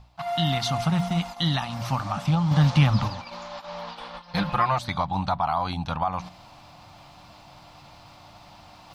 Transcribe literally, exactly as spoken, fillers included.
les ofrece la información del tiempo. El pronóstico apunta para hoy intervalos